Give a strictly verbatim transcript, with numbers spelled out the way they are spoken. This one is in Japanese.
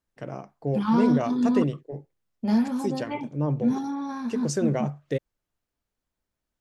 から、こう面が縦にこうくっついちゃうみたいな、何本も結構そういうのがあって、